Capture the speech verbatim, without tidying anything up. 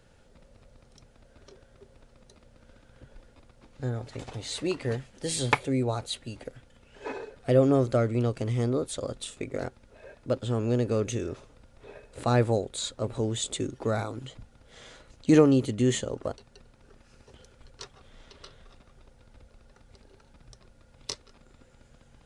Then I'll take my speaker. This is a three watt speaker. I don't know if the Arduino can handle it, so let's figure out. But so I'm gonna go to five volts opposed to ground. You don't need to do so, but